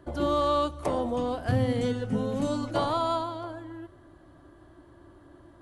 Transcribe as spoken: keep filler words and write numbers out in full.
como el vulgar.